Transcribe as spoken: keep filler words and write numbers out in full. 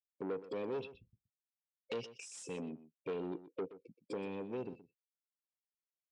Låt meg over. Eksempeloppgaver.